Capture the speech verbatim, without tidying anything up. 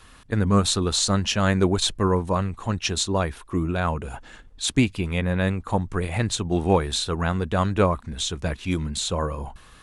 In the merciless sunshine, the whisper of unconscious life grew louder, speaking in an incomprehensible voice around the dumb darkness of that human sorrow.